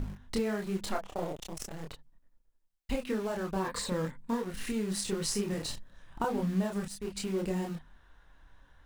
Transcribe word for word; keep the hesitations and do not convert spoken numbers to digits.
Dare you touch Holt, I said. Take your letter back, sir. I refuse to receive it. I will never speak to you again.